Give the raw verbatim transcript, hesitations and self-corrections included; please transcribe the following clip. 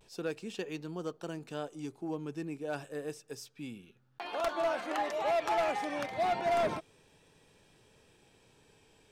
saraakiisha ciidamada qaranka iyo kuwa madaniga ah ee S S P